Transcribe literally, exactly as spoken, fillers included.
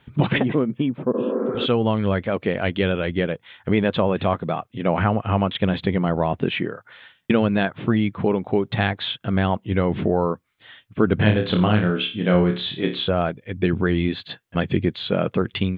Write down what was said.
by you and me for, for so long. They're like, okay, I get it, I get it. I mean, that's all they talk about. You know, how how much can I stick in my Roth this year? You know, and that free quote unquote tax amount, you know, for for dependents and minors, you know, it's it's uh, they raised, I think it's uh, thirteen